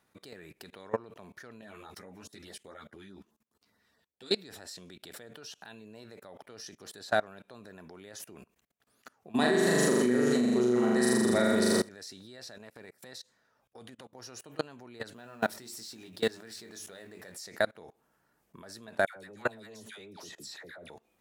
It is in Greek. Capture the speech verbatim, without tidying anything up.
καλοκαίρι και το ρόλο των πιο νέων ανθρώπων στη διασπορά του ιού. Το ίδιο θα συμβεί και φέτος αν οι νέοι δεκαοκτώ είκοσι τεσσάρων ετών δεν εμβολιαστούν. Ο Μάριος Θεμιστοκλέος, Γενικός Γραμματέας του Πρωτοβάθμιας Φροντίδας Υγείας, ανέφερε χθες ότι το ποσοστό των εμβολιασμένων αυτής της ηλικίας βρίσκεται στο έντεκα τοις εκατό, μαζί με τα ραντεβού να γίνει στο είκοσι τοις εκατό.